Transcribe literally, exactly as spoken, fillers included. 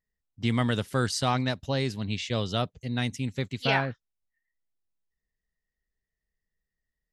Do you remember the first song that plays when he shows up in nineteen fifty-five?